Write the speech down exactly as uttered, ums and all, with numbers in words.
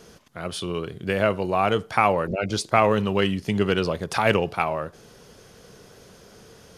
Absolutely. They have a lot of power, not just power in the way you think of it as like a title power.